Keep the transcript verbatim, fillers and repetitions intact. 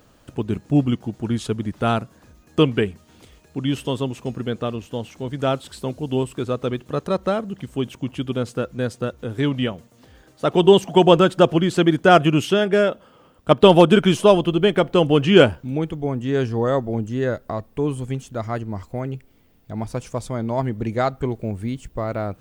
Poder Público, Polícia Militar também. Por isso, nós vamos cumprimentar os nossos convidados que estão conosco exatamente para tratar do que foi discutido nesta, nesta reunião. Está conosco o comandante da Polícia Militar de Uruçanga, Capitão Valdir Cristóvão. Tudo bem, capitão? Bom dia. Muito bom dia, Joel. Bom dia a todos os ouvintes da Rádio Marconi. É uma satisfação enorme. Obrigado pelo convite para